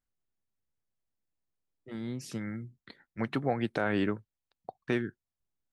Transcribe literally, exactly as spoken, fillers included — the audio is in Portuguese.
Sim, sim. Muito bom Guitar Hero. Teve.